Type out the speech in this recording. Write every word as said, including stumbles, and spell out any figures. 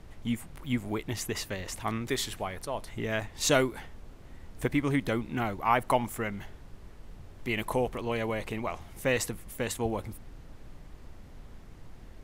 You've you've witnessed this firsthand. This is why it's odd. Yeah. So, for people who don't know, I've gone from being a corporate lawyer working, well, first of first of all working